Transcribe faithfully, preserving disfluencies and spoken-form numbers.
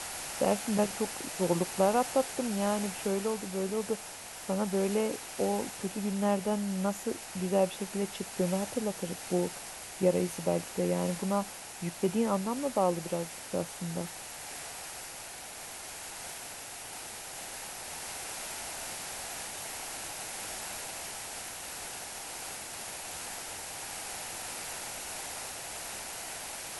Dersin ben çok zorluklar atlattım, yani şöyle oldu böyle oldu. Sana böyle o kötü günlerden nasıl güzel bir şekilde çıktığını hatırlatır bu yara izi belki de. Yani buna yüklediğin anlamla bağlı birazcık da aslında.